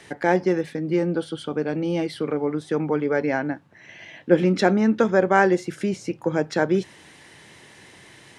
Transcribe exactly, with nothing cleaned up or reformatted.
la calle defendiendo su soberanía y su revolución bolivariana. Los linchamientos verbales y físicos a chavistas